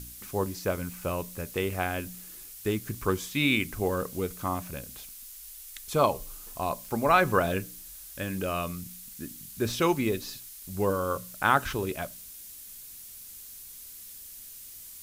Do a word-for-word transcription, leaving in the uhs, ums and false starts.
forty-seven felt that they had, they could proceed toward with confidence. So, uh, from what I've read, and um, the, the Soviets were actually at